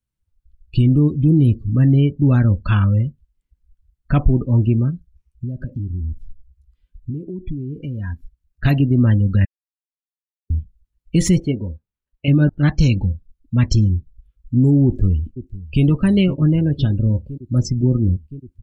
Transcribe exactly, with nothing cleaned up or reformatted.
kendo jonek mane dwaro kawe kapod ongima nyaka ir ruoth. Ne otweye e yath ka gidhi manyo gari. E sechego ema ratego matin nowuothoe, kendo kane oneno chandruok ma sibuorno